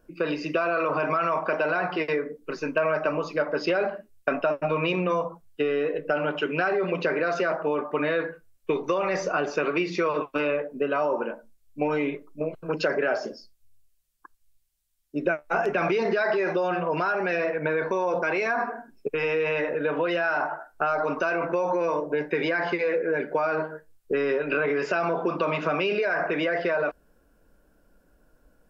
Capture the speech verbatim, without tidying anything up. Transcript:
Felicitar a los hermanos catalán que presentaron esta música especial, cantando un himno que está en nuestro himnario. Muchas gracias por poner tus dones al servicio de, de la obra. Muy, muy, muchas gracias. Y, ta y también, ya que don Omar me, me dejó tarea, eh, les voy a, a contar un poco de este viaje del cual eh, regresamos junto a mi familia, este viaje a la